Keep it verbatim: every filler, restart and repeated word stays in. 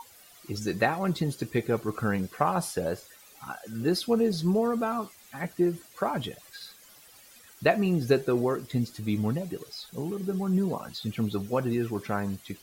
is that that one tends to pick up recurring process. Uh, this one is more about active projects. That means that the work tends to be more nebulous, a little bit more nuanced in terms of what it is we're trying to